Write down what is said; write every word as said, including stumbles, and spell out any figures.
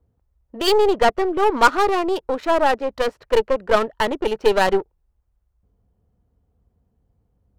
దీనిని గతంలో మహారాణి ఉషారాజే ట్రస్ట్ క్రికెట్ గ్రౌండ్ అని పిలిచేవారు.